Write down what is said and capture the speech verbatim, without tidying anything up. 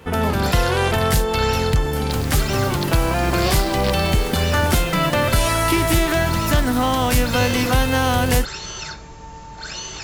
کی تیغت تنهای ولی من